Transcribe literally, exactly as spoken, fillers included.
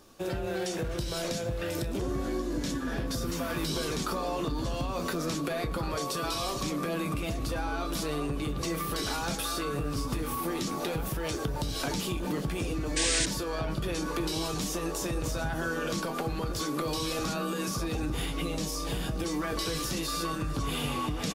Somebody better call the law, cause I'm back on my job. You better get jobs and get different options. Different, different. I keep repeating the word, so I'm pimping one sentence I heard a couple months ago, and I listen. Hence the repetition.